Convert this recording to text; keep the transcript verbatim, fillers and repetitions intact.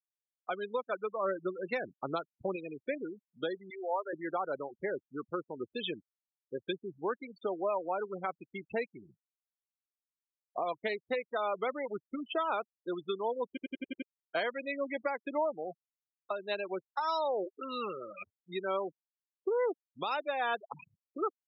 I mean, look, again, I'm not pointing any fingers. Maybe you are, maybe you're not. I don't care. It's your personal decision. If this is working so well, why do we have to keep taking it? Okay, take, uh, remember it was two shots. It was the normal two. Everything will get back to normal. And then it was, oh, ugh, you know, whew, my bad.